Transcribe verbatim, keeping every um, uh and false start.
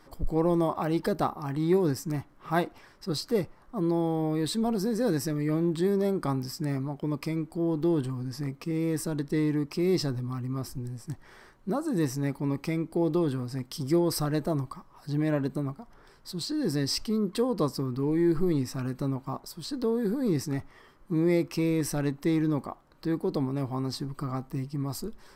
心の在り方、ありようですね。はい。そしてあの吉丸先生はですね、よんじゅうねんかんですね、まあ、この健康道場をですね、経営されている経営者でもありますのでですね、なぜですね、この健康道場をですね、起業されたのか、始められたのか、そしてですね、資金調達をどういうふうにされたのか、そしてどういうふうにですね、運営経営されているのかということもね、お話を伺っていきます。